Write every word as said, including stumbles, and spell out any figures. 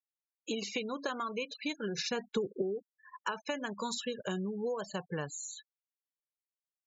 Il fait notamment détruire le château haut afin d'en construire un nouveau à sa place.